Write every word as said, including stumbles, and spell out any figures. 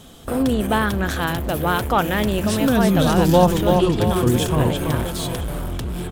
ก็มีบ้างนะคะแบบว่าก่อนหน้านี้ก็ไม่ค่อยแต่ว่าแบบช่วงนี้ที่นอนดึกอะไรอย่างเงี้ย